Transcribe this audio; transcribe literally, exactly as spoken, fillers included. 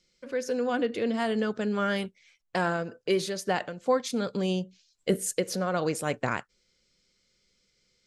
person who wanted to and had an open mind. Um, it's just that unfortunately, it's it's not always like that.